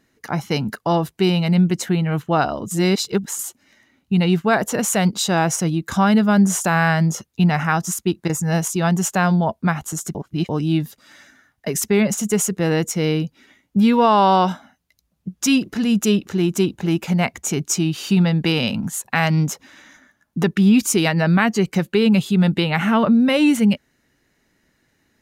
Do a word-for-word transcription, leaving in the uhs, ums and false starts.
I think, of being an in-betweener of worlds. It, it was, you know, you've worked at Accenture, so you kind of understand, you know, how to speak business. You understand what matters to people. You've experienced a disability. You are deeply, deeply, deeply connected to human beings and the beauty and the magic of being a human being and how amazing it